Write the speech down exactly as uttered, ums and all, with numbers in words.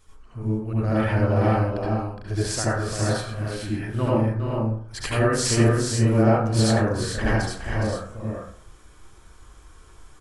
When I have allowed this sacrifice for my feet, no, no, it's carried safely without desire, past, past,